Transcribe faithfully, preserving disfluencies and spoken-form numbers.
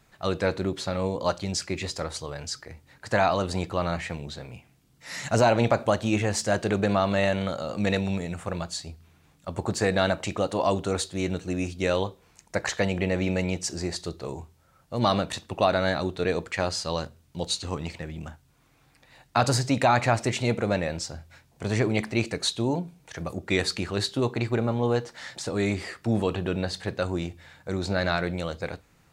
a literaturu psanou latinsky či staroslovensky, která ale vznikla na našem území. A zároveň pak platí, že z této doby máme jen minimum informací. A pokud se jedná například o autorství jednotlivých děl, takřka nikdy nevíme nic s jistotou. No, máme předpokládané autory občas, ale moc toho o nich nevíme. A to se týká částečně i provenience, protože u některých textů, třeba u kyjevských listů, o kterých budeme mluvit, se o jejich původ dodnes přetahují různé národní literatury.